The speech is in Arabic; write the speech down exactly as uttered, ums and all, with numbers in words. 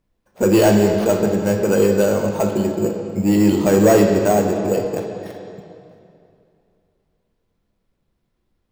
فدي يعني دخلت في دماغي كده ايه ده مرحلة الابتدائي دي الهايلايت بتاع الابتدائي يعني.